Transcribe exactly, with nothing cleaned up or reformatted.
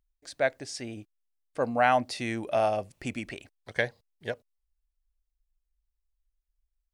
expect to see from round two of P P P. Okay. Yep.